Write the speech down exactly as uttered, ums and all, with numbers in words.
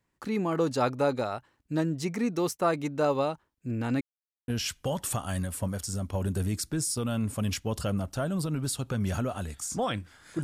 ನೌಕ್ರಿ ಮಾಡೋ ಜಾಗ್ದಾಗ ನನ್ ಜಿಗ್ರಿ ದೋಸ್ತಾಗಿದ್ದಾವ ನನಗ್ Sportvereine vom F C Sankt Pauli unterwegs bist, sondern von den sporttreibenden Abteilungen, sondern du bist heute bei mir. Hallo Alex. Moin.